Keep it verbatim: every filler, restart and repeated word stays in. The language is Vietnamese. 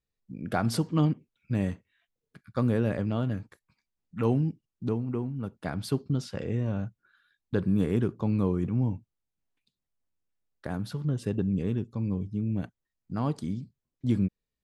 Cảm xúc nó nè, có nghĩa là em nói nè, đúng đúng đúng là cảm xúc nó sẽ ờ, định nghĩa được con người đúng không? Cảm xúc nó sẽ định nghĩa được con người, nhưng mà nó chỉ dừng